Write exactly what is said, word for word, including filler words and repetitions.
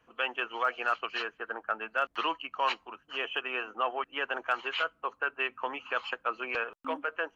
będzie z uwagi na to, że jest jeden kandydat. Drugi konkurs, jeżeli jest znowu jeden kandydat, to wtedy komisja przekazuje kompetencje